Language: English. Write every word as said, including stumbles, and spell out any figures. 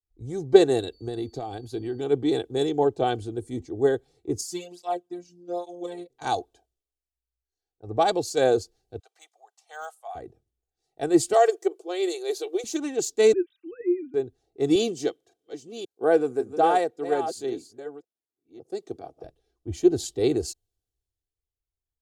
You've been in it many times, and you're going to be in it many more times in the future, where it seems like there's no way out. Now, the Bible says that the people were terrified, and they started complaining. They said, we should have just stayed as slaves in, in Egypt rather than die at the Red Sea. Think about that. We should have stayed as